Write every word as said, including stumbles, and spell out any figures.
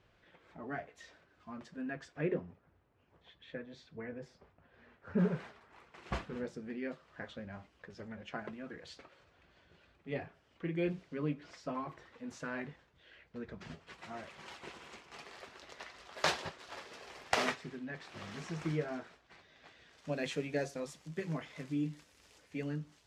All right, on to the next item. Should I just wear this for the rest of the video? Actually, no, because I'm going to try on the other stuff. Yeah, pretty good. Really soft inside. Really comfortable. All right. On to the next one. This is the uh, one I showed you guys that was a bit more heavy feeling.